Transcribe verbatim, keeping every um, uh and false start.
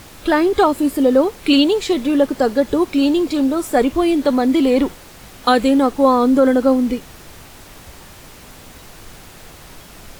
Client ఆఫీసులలో cleaning షెడ్యూళ్లకు తగ్గట్టు cleaning టీంలో సరిపోయేంత మంది లేరు. అదే నాకు ఆందోళనగా ఉంది.